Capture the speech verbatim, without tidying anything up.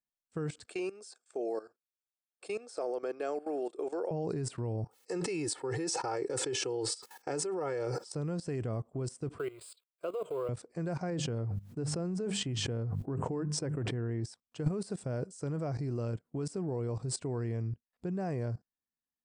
First Kings four. King Solomon now ruled over all Israel, and these were his high officials. Azariah, son of Zadok, was the priest. Elihoreph and Ahijah, the sons of Shisha, were court secretaries. Jehoshaphat, son of Ahilud, was the royal historian. Benaiah,